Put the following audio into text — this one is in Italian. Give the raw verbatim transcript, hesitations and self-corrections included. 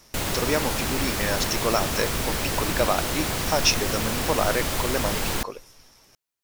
Troviamo figurine articolate o piccoli cavalli facili da manipolare con le mani piccole.